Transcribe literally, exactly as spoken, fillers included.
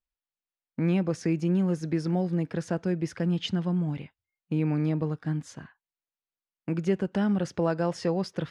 Небо соединилось с безмолвной красотой бесконечного моря, и ему не было конца. Где-то там располагался остров